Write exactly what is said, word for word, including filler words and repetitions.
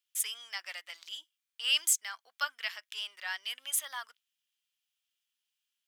ಸಿಂಗ್ ನಗರದಲ್ಲಿ ಏಮ್ಸ್ನ ಉಪಗ್ರಹ ಕೇಂದ್ರ ನಿರ್ಮಿಸಲಾಗುತ್ತಿದೆ.